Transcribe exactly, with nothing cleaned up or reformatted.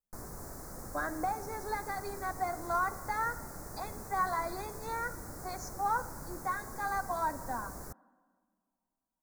Quan veges la gavina per l'horta, entra la llenya, fes foc i tanca la porta.